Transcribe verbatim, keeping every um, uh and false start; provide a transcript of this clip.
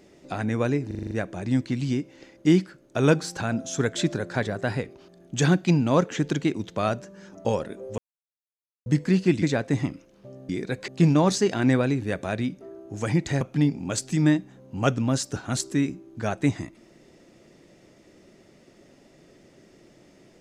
आने वाले व्यापारियों के लिए एक अलग स्थान सुरक्षित रखा जाता है, जहां किन्नौर क्षेत्र के उत्पाद और बिक्री के लिए जाते हैं। ये रख किन्नौर से आने वाले व्यापारी वहीं ठहर अपनी मस्ती में मदमस्त हंसते गाते हैं।